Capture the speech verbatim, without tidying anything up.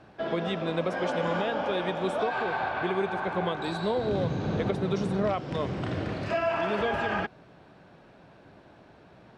Подібний небезпечний момент від Востоку біля ворітівка команди. І знову якось не дуже зграбно. І не зовсім